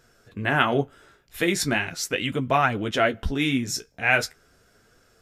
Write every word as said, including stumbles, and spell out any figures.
Now, face masks that you can buy, which I please ask